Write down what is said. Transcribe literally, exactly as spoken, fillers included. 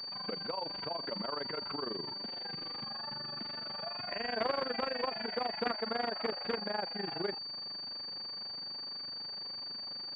the Golf Talk America crew. And hello, everybody. Welcome to Golf Talk America. Tim Matthews with